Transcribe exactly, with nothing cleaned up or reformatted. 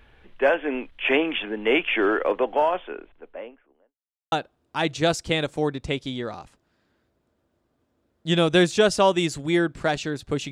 it doesn't change the nature of the losses. The banks. But I just can't afford to take a year off. You know, there's just all these weird pressures pushing